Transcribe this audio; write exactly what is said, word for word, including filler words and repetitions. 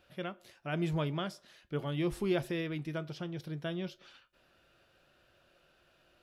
Ahora mismo hay más, pero cuando yo fui hace veintitantos años, treinta años,